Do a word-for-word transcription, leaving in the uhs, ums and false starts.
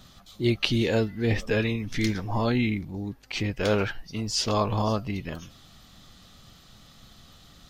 یکی از بهترین فیلم هایی بود که در این سالها دیدم.